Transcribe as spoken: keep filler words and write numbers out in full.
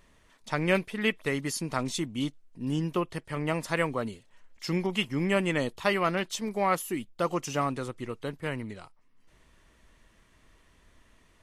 작년 필립 데이비슨 당시 미 인도태평양 사령관이 중국이 육 년 이내에 타이완을 침공할 수 있다고 주장한 데서 비롯된 표현입니다.